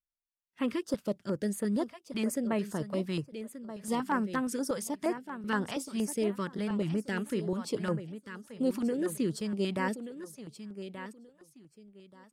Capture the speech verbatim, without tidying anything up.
Hành khách chật vật ở Tân Sơn Nhất, đến sân bay phải quay về. Giá vàng tăng dữ dội sát Tết, vàng ét gi xê vọt lên bảy mươi tám phẩy bốn triệu đồng. Người phụ nữ ngất xỉu trên ghế đá.